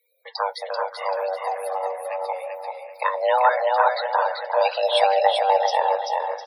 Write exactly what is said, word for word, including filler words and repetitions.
I know, I know, making sure that you